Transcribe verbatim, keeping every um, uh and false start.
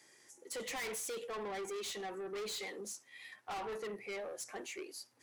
to try and seek normalization of relations uh, with imperialist countries.